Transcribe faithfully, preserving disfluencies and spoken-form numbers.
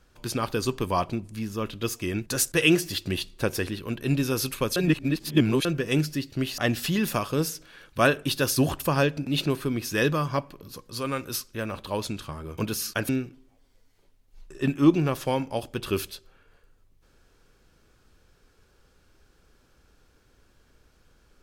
bis nach der Suppe warten. Wie sollte das gehen? Das beängstigt mich tatsächlich. Und in dieser Situation nicht, nicht im Notstand beängstigt mich ein Vielfaches, weil ich das Suchtverhalten nicht nur für mich selber habe, sondern es ja nach draußen trage. Und es in irgendeiner Form auch betrifft.